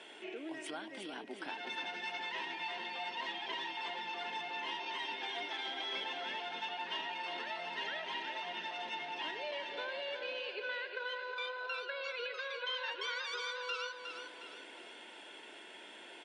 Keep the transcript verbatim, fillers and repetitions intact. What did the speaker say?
Od Zlata jabuka.